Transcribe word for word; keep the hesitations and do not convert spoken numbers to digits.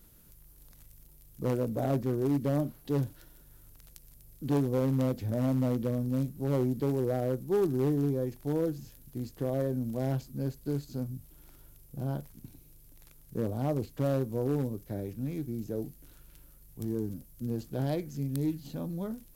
But a battery don't uh, do very much harm, I don't think. Well, you do a lot of good, really, I suppose. Destroy and blast this and that. They'll have a stray bull occasionally if he's out with his nags he needs somewhere.